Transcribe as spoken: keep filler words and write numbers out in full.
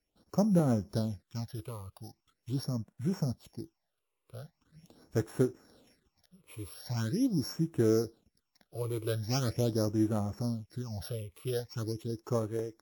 comme dans le temps, quand tu étais en couple, juste un, juste un petit peu. Hein? Fait que ça arrive aussi que on a de la misère à faire garder les enfants, tu sais, on s'inquiète, ça va être correct,